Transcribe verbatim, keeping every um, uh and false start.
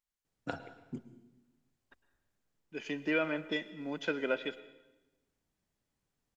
Dale. Definitivamente, muchas gracias